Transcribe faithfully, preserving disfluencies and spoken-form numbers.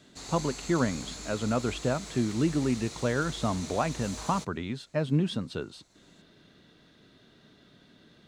Public hearings as another step to legally declare some blighted properties as nuisances.